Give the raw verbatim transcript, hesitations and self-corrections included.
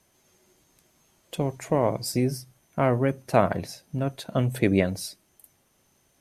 Tortoises are reptiles, not amphibians.